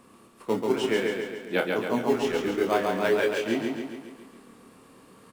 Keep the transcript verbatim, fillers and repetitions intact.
W konkursie, jak to w konkursie wybywają najlepsi,